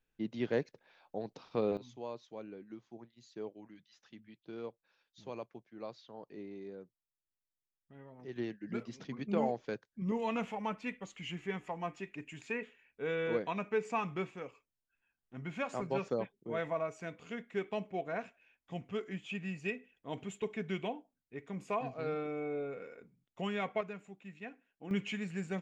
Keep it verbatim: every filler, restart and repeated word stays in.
et direct entre euh, Mm. soit, soit le, le fournisseur ou le distributeur, soit la population et, euh, Ouais, voilà. et les- le, le Le- distributeur, en Nous, fait. nous, en informatique, parce que j'ai fait informatique et tu sais, euh, Ouais, on appelle ça un buffer. Un buffer, un c'est-à-dire, buffer, c'est- ouais. ouais, voilà, c'est un truc euh, temporaire qu'on peut utiliser, on peut stocker dedans, et comme ça, Mhm. euh, quand il n'y a pas d'info qui vient, on utilise les infos